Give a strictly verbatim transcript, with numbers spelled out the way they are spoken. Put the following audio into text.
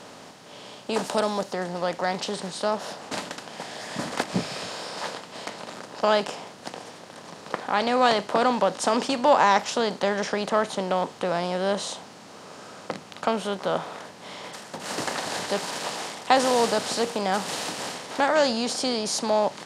You can put them with their like wrenches and stuff. So, like, I know why they put them, but some people actually, they're just retards and don't do any of this. Comes with the dip, has a little dipstick, you know. I'm not really used to these small